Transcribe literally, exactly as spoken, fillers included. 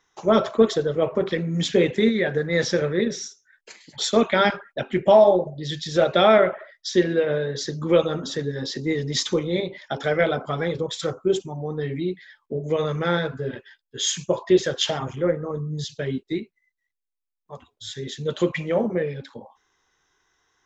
crois en tout cas que ça ne devrait pas être la municipalité à donner un service. Pour ça, quand la plupart des utilisateurs, c'est le, le gouvernement, c'est des, des citoyens à travers la province. Donc, ce sera plus, à mon avis, au gouvernement de, de supporter cette charge-là et non une municipalité. C'est notre opinion, mais en tout cas.